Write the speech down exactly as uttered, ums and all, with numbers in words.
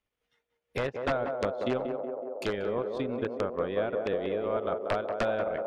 Esta actuación quedó sin desarrollar debido a la falta de recursos.